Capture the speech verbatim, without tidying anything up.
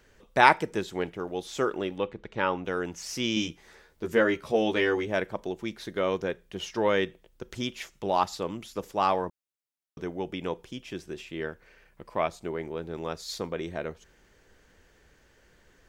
back at this winter, we'll certainly look at the calendar and see the very cold air we had a couple of weeks ago that destroyed the peach blossoms, the flower. There will be no peaches this year across New England unless somebody had a